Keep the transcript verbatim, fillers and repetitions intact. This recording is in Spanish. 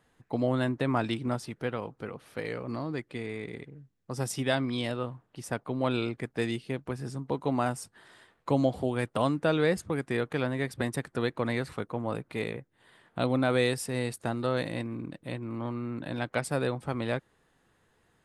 como un ente maligno así, pero, pero feo, ¿no? De que, o sea, sí da miedo. Quizá como el que te dije, pues es un poco más como juguetón tal vez, porque te digo que la única experiencia que tuve con ellos fue como de que alguna vez eh, estando en, en un, en la casa de un familiar